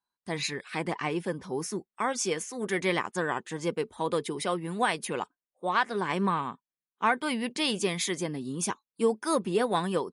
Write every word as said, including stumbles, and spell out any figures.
但是还得挨一份投诉，而且素质这俩字啊，直接被抛到九霄云外去了，划得来吗？而对于这件事件的影响，有个别网友